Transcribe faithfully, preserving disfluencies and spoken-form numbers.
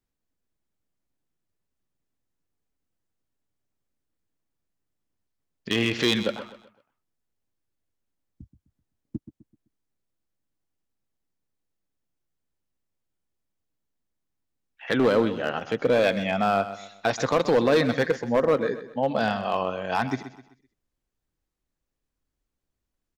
ايه فين بقى؟ حلو قوي يعني على فكره، يعني انا انا افتكرت والله، انا فاكر في مره لقيت ماما آه، عندي في...